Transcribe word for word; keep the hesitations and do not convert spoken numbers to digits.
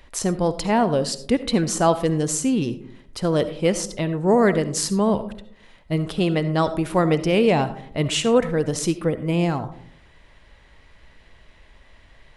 Simple Talos dipped himself in the sea, till it hissed and roared and smoked, and came and knelt before Medea and showed her the secret nail.